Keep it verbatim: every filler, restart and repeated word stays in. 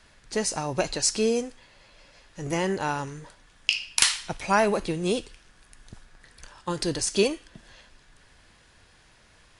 just uh, wet your skin, and then um, apply what you need onto the skin.